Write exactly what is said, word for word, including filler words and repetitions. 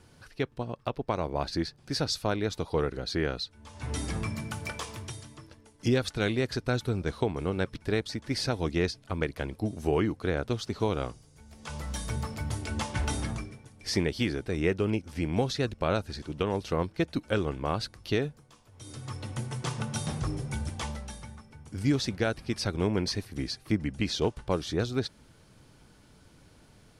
από παραβάσεις της ασφάλειας στο χώρο εργασίας. Η Αυστραλία εξετάζει το ενδεχόμενο να επιτρέψει τις εισαγωγές αμερικανικού βόηου κρέατος στη χώρα. Συνεχίζεται η έντονη δημόσια αντιπαράθεση του Ντόναλντ Τραμπ και του Elon Musk και δύο συγκάτοικοι της αγνοούμενης εφηβής Phoebe Bishop παρουσιάζονται